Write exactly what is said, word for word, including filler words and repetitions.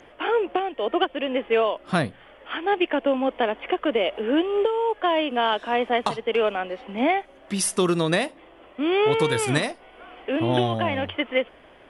パンパンと音がするんですよ。はい、花火かと思ったら近くで運動会が開催されているようなんですね。ピストルのね、音ですね。運動会の季節です。